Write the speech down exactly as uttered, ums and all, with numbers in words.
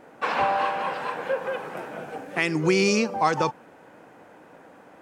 And we are the